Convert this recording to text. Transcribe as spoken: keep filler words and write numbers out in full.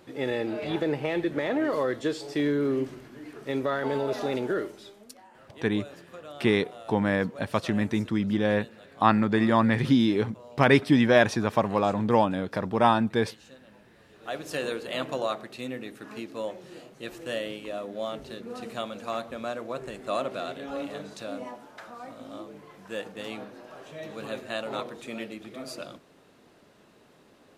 In an even-handed manner, or just to environmentalist-leaning groups? Che, come è facilmente intuibile, hanno degli oneri parecchio diversi da far volare un drone, carburante. I would say there's ample opportunity for people if they uh, wanted to come and talk, no matter what they thought about it, and uh, um, that they would have had an opportunity to do so.